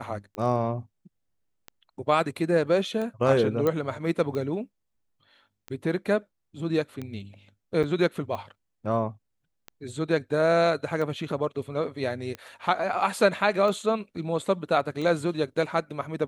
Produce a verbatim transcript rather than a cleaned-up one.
حاجه. اه. وبعد كده يا باشا رايق عشان ده. نروح لمحميه ابو جالوم بتركب زودياك في النيل، آه، زودياك في البحر. اه. الزودياك ده ده حاجه فشيخه برضه في نف- يعني ح- احسن حاجه اصلا المواصلات بتاعتك، لا الزودياك ده لحد محميه